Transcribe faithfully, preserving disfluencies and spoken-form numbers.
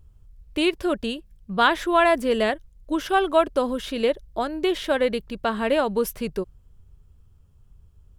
তীর্থটি বাঁশওয়ারা জেলার কুশলগড় তহসিলের অন্দেশ্বরের একটি পাহাড়ে অবস্থিত।